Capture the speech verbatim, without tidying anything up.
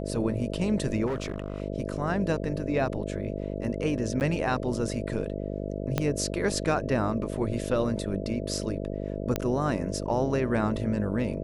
So when he came to the orchard, he climbed up into the apple tree and ate as many apples as he could. And he had scarce got down before he fell into a deep sleep, but the lions all lay round him in a ring,